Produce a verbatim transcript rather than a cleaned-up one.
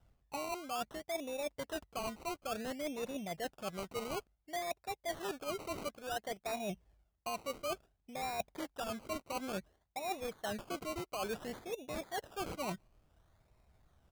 और मौके पर मेरा टिकट कैंसिल करने में मेरी मदद करने के लिए मैं आपका तहे दिल से शुक्रिया करता हूँ। ऑफिसर, मैं आपकी कैंसिल करने और रिफंड से जुड़ी पॉलिसी से बेहद खुश हूँ।